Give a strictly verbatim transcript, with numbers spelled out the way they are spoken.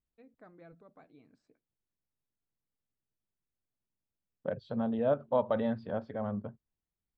Eh, Cambiar tu apariencia. Personalidad o apariencia, básicamente.